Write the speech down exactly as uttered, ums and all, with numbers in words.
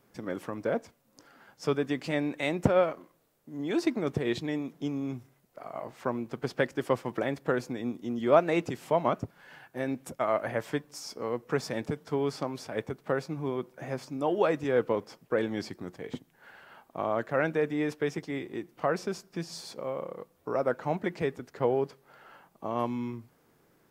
X M L from that, so that you can enter music notation in, in uh, from the perspective of a blind person in, in your native format, and uh, have it uh, presented to some sighted person who has no idea about Braille music notation. Uh, current idea is basically it parses this uh, rather complicated code, um,